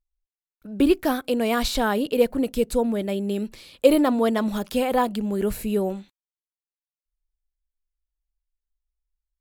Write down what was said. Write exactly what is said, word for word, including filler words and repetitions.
Birika ino ya cai iria kunikitwo mwena-ini iri na mwena muhake rangi mwiru biu.